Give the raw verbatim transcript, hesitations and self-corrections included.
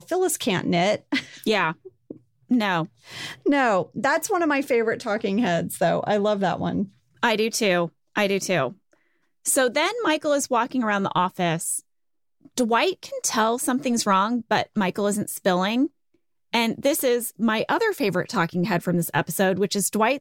Phyllis can't knit. Yeah. No. No. That's one of my favorite talking heads, though. I love that one. I do, too. I do, too. So then Michael is walking around the office. Dwight can tell something's wrong, but Michael isn't spilling. And this is my other favorite talking head from this episode, which is Dwight